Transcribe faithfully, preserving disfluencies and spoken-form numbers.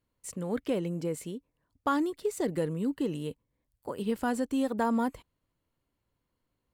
Snorkelling جیسی پانی کی سرگرمیوں کے لیے کوئی حفاظتی اقدامات ہیں؟